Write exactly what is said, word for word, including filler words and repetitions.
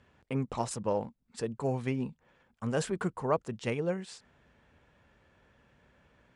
"Impossible," said Gourville, "unless we could corrupt the jailers."